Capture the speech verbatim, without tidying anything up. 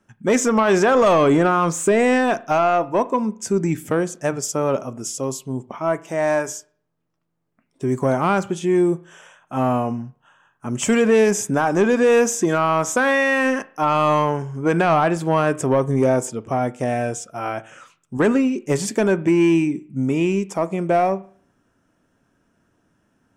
Mason Margello, you know what I'm saying? Uh, welcome to the first episode of the So Smooth podcast. To be quite honest with you, um, I'm true to this, not new to this, you know what I'm saying? Um, but no, I just wanted to welcome you guys to the podcast. Uh, really, it's just going to be me talking about